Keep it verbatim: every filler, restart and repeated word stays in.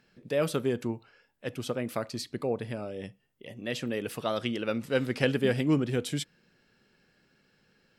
Det er jo så ved, at du, at du så rent faktisk begår det her øh, ja, nationale forræderi, eller hvad man, hvad man vil kalde det, ved at hænge ud med det her tysk.